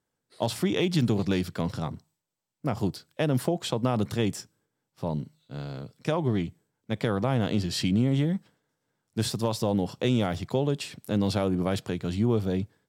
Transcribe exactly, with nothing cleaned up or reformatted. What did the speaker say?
als free agent door het leven kan gaan. Nou goed, Adam Fox had na de trade van uh, Calgary naar Carolina in zijn senior year. Dus dat was dan nog één jaartje college. En dan zou hij bij wijze van spreken als U F A